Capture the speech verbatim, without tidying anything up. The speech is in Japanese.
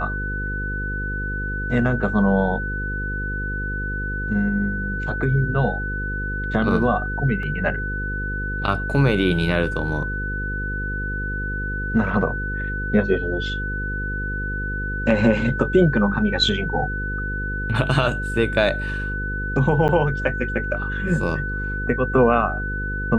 え、なんかその、うーん、作品のジャンルうん。はコメディになる。あ、コメディになると思う。なるほど。よしよしよし。えーっと、ピンクの髪が主人公。正解。おお、来た来た来た来た。っそう。てことは、